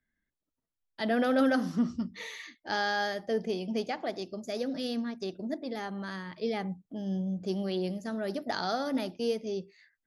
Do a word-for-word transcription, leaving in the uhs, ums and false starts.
À, đâu đâu đâu đâu. Ờ, từ thiện thì chắc là chị cũng sẽ giống em ha, chị cũng thích đi làm mà đi làm ừm, thiện nguyện xong rồi giúp đỡ này kia thì